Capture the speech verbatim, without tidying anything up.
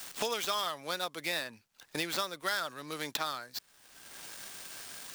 Fuller's arm went up again, and he was on the ground removing ties.